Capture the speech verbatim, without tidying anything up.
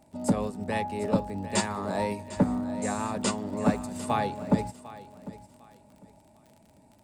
Toes and back it up and down, ayy. Y'all don't like to fight.